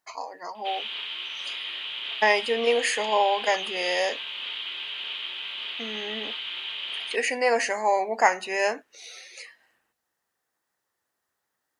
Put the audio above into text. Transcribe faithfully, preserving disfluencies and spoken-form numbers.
考，然后，哎，就那个时候我感觉，嗯，就是那个时候我感觉，